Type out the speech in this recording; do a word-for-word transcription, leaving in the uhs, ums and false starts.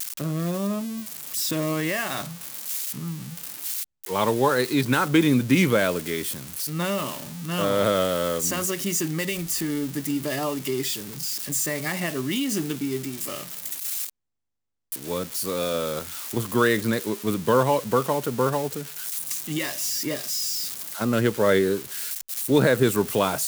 Um. So yeah. Mm. A lot of work. He's not beating the diva allegations. No, no. Um, Sounds like he's admitting to the diva allegations and saying, "I had a reason to be a diva." What's uh? What's Greg's name? Was it Burhal- Burkhalter? Burhalter? Yes. Yes. I know he'll probably. We'll have his reply